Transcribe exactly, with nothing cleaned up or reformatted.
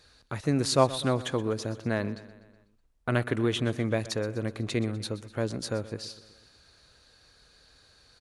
I think the soft snow trouble is at an end, and I could wish nothing better than a continuance of the present surface.